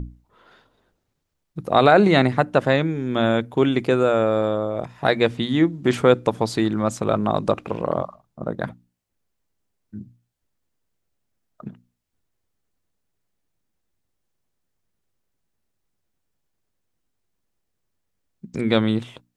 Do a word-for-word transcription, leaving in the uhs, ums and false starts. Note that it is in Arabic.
على الأقل يعني حتى فاهم آه، كل كده حاجة فيه بشوية تفاصيل مثلا أقدر آه، أراجعها. جميل.